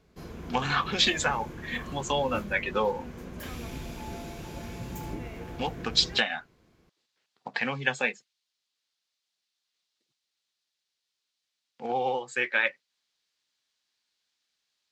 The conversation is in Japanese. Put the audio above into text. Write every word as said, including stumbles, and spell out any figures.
物欲しさもそうなんだけど、もっとちっちゃいな。手のひらサイズ。おー、正解。